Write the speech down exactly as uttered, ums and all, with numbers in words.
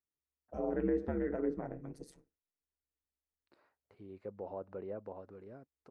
Relational database management system. ठीक है, बहुत बढ़िया बहुत बढ़िया। तो